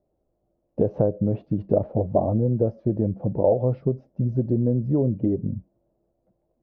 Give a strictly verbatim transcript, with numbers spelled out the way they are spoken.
Deshalb möchte ich davor warnen, dass wir dem Verbraucherschutz diese Dimension geben.